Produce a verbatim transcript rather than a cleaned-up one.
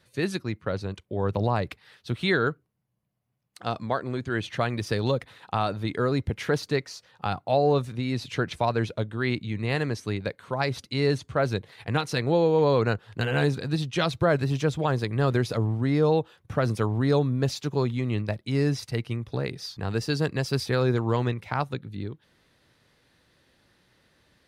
physically present, or the like. So here, Uh, Martin Luther is trying to say, look, uh, the early patristics, uh, all of these church fathers agree unanimously that Christ is present, and not saying, whoa, whoa, whoa, whoa, no, no, no, no, this is just bread, this is just wine. He's like, no, there's a real presence, a real mystical union that is taking place. Now, this isn't necessarily the Roman Catholic view.